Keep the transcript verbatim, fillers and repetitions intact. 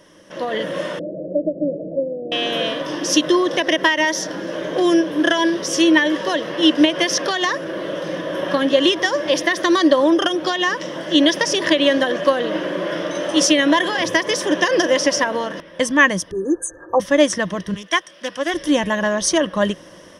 Eh, si tú te preparas un ron sin alcohol y metes cola con hielito, estás tomando un ron cola y no estás ingiriendo alcohol. I, sin embargo, estás disfrutando de ese sabor. Smart Spirits ofereix l'oportunitat de poder triar la graduació alcohòlica